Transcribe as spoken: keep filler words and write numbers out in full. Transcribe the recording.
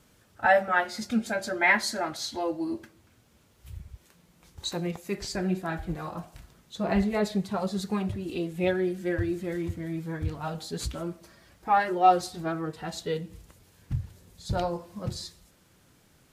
I have my system sensor mask set on slow loop. seventy, fixed seventy-five candela. So as you guys can tell, this is going to be a very, very, very, very, very loud system. Probably the loudest I've ever tested. So let's